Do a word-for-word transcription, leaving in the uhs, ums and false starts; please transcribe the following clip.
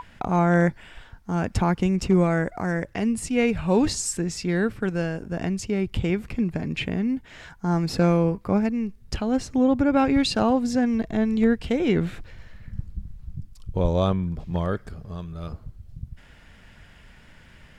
are uh, talking to our, our N C A hosts this year for the, the N C A Cave Convention. Um, so go ahead and tell us a little bit about yourselves and, and your cave. Well, I'm Mark. I'm the